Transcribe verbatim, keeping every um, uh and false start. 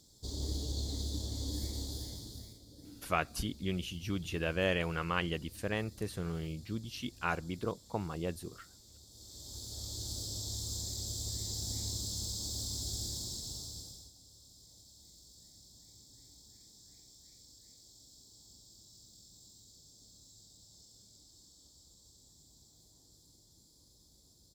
Infatti, gli unici giudici ad avere una maglia differente sono i giudici arbitro con maglia azzurra.